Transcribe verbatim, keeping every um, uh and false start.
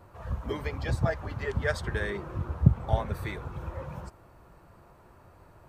moving just like we did yesterday on the field.